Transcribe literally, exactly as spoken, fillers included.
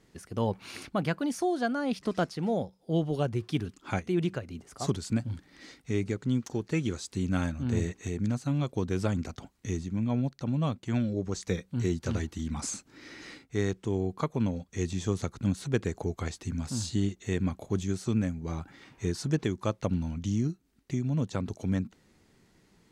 ですけど、まあ、逆にそうじゃない人たちも応募ができるっていう理解でいいですか？はい、そうですね、うんえー、逆にこう定義はしていないので、うんえー、皆さんがこうデザインだと、えー、自分が思ったものは基本応募して、えー、いただいています。うんえー、と過去の、えー、受賞作でも全て公開していますし、うんえーまあ、ここ十数年は、えー、全て受かったものの理由っていうものをちゃんとコメント